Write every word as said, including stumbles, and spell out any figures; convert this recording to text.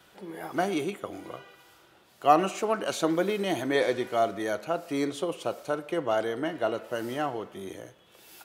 मैं यही कहूँगा, कॉन्स्टिट्यूएंट असेंबली ने हमें अधिकार दिया था, तीन सौ सत्तर के बारे में गलतफहमियाँ होती है।